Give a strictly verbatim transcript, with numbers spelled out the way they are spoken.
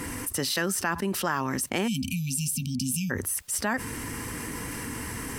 to show-stopping flowers and irresistible desserts. Start